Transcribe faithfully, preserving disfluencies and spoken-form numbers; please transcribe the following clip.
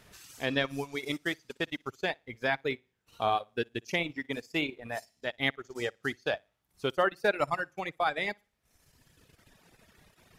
And then when we increase it to fifty percent, exactly uh, the, the change you're going to see in that, that amperage that we have preset. So it's already set at one hundred twenty-five amps.